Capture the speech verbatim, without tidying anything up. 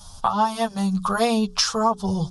I am in great trouble.